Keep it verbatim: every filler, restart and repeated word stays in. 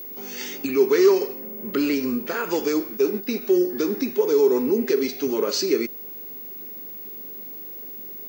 y lo veo blindado de, de, un tipo, de un tipo de oro. Nunca he visto un oro así.